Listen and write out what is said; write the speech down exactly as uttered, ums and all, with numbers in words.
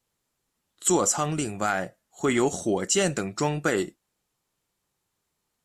座舱另外会有火箭等装备。